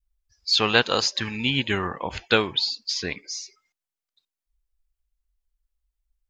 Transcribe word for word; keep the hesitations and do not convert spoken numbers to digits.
So let us do neither of those things.